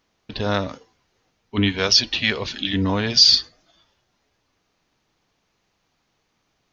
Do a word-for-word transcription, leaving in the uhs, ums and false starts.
der University of Illinois